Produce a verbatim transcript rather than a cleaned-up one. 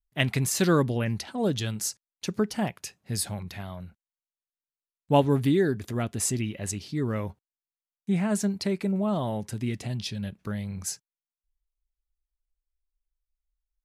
and considerable intelligence to protect his hometown. While revered throughout the city as a hero, he hasn't taken well to the attention it brings.